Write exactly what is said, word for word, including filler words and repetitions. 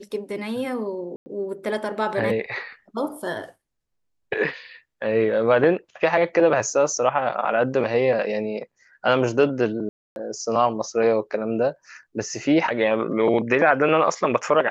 الكبدانية و... والتلات أربع بنات. اي. أهو ف اي بعدين في حاجات كده بحسها الصراحة، على قد ما هي يعني انا مش ضد ال- الصناعة المصرية والكلام ده، بس في حاجة يعني، وبدليل على ده ان انا اصلا بتفرج